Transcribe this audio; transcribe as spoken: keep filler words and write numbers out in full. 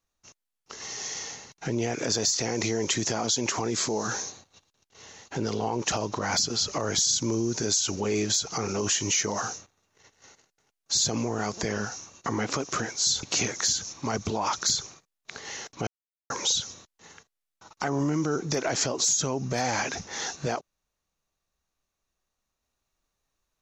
And yet, as I stand here in two thousand twenty-four, and the long, tall grasses are as smooth as waves on an ocean shore, somewhere out there are my footprints, kicks, my blocks, my arms. I remember that I felt so bad that